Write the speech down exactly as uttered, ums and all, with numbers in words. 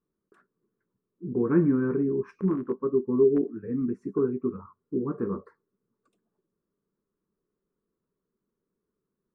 Goraño herri hustuan topatuko dugu lehenbiziko egitura, uhate bat.